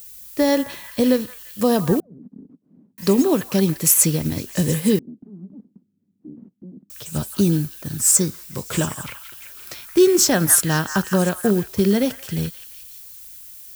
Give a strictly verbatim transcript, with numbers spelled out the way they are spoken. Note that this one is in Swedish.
eller var jag bor. De orkar inte se mig överhuvud. Var intensiv och klar. Din känsla att vara otillräcklig